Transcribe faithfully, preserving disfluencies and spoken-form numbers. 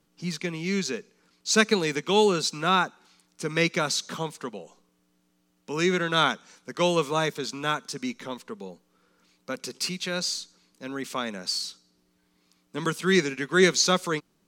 He's going to use it. Secondly, the goal is not to make us comfortable. Believe it or not, the goal of life is not to be comfortable, but to teach us and refine us. Number three, the degree of suffering